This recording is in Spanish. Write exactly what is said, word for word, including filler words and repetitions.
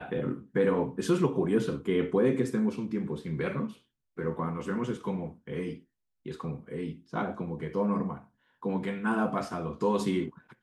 Eh, pero eso es lo curioso, que puede que estemos un tiempo sin vernos, pero cuando nos vemos es como, hey, y es como, hey, ¿sabes? Como que todo normal, como que nada ha pasado, todo sigue igual.